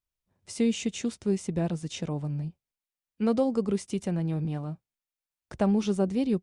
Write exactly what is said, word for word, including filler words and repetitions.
Все еще чувствую себя разочарованной. Но долго грустить она не умела. К тому же за дверью